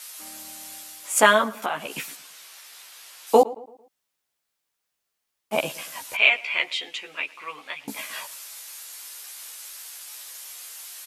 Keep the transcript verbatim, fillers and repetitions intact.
Psalm five. Oh, okay. Pay attention to my groaning.